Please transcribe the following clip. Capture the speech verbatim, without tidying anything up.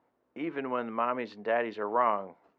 Even when the mommies and daddies are wrong,